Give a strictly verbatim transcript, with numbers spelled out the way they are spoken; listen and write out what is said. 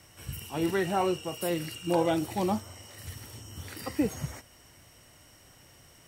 Are you red howlers, but they're more around the corner? Up here.